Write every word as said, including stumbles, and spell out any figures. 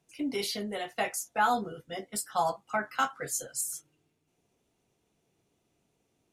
condition that affects bowel movement is called parcopresis.